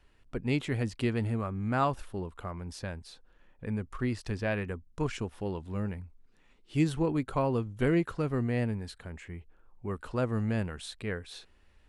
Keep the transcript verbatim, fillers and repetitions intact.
But nature has given him a mouthful of common sense, and the priest has added a bushelful of learning. He is what we call a very clever man in this country, where clever men are scarce.